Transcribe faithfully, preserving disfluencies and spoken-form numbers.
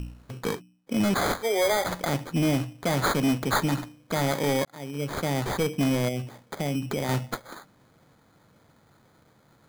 Den är svårast att möta som inte smärtar, och alldeles särskilt när jag tänker att